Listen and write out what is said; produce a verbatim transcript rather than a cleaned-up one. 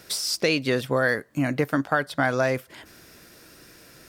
stages where, you know, different parts of my life